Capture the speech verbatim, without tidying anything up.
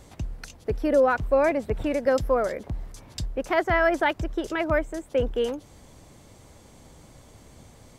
The cue to walk forward is the cue to go forward. Because I always like to keep my horses thinking,